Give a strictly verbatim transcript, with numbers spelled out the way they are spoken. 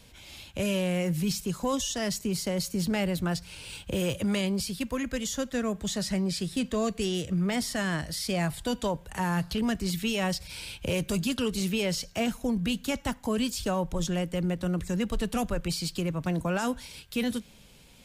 Ε, δυστυχώς στις, στις μέρες μας. Ε, με ανησυχεί πολύ περισσότερο που σας ανησυχεί το ότι μέσα σε αυτό το α, κλίμα της βίας, ε, τον κύκλο της βίας, έχουν μπει και τα κορίτσια, όπως λέτε, με τον οποιοδήποτε τρόπο επίσης, κύριε Παπα-Νικολάου, και είναι το